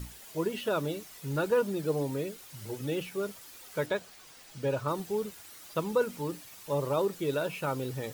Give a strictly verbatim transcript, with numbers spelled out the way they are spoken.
ओडिशा में नगर निगमों में भुवनेश्वर, कटक, बेरहामपुर, संबलपुर और राउरकेला शामिल हैं।